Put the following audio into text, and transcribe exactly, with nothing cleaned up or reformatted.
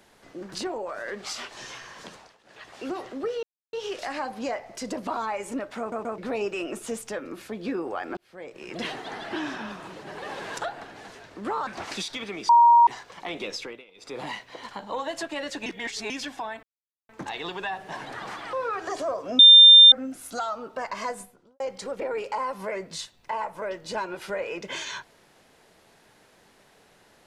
George, look, we have yet to devise an appropriate grading system for you, I'm afraid. Rod. Just give it to me, I didn't get straight A's, did I? Oh, that's okay, that's okay. Your C's are fine. I can live with that. Poor little slump has led to a very average, average, I'm afraid.